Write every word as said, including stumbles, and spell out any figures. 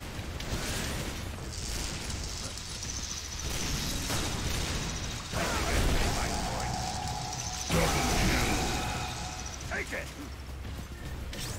Take it!